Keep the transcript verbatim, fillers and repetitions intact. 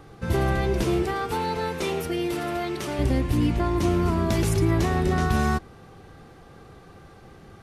Think of all the things we learned, we're the people who